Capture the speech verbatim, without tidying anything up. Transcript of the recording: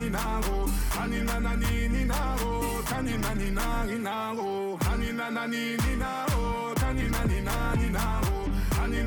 Ninago, Hanina Nani Ninago, Tanina Nina Ninago, Hanina Nani Ninago, Tanina Nina Ninago.